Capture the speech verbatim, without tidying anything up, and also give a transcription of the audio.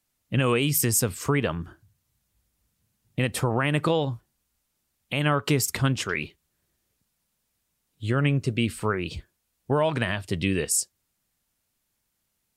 an oasis of freedom in a tyrannical, anarchist country, yearning to be free. We're all going to have to do this.